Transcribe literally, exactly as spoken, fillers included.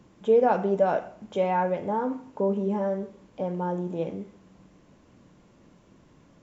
J B Jeyaretnam Goh Yihan and Mah Li Lian